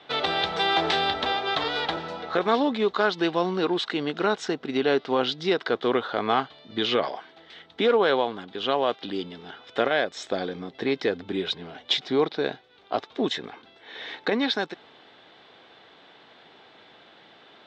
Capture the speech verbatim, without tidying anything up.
Хронологию каждой волны русской эмиграции определяют вожди, от которых она бежала. Первая волна бежала от Ленина, вторая от Сталина, третья от Брежнева, четвертая от Путина. Конечно, это